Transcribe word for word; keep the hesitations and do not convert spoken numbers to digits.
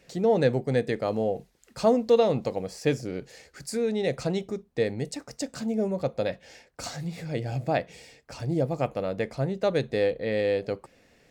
昨日ね、僕ね、っていうかもう、カウントダウンとかもせず、普通にね、カニ食って、めちゃくちゃカニがうまかったね。カニがやばい。カニやばかったな。で、カニ食べて、えーと、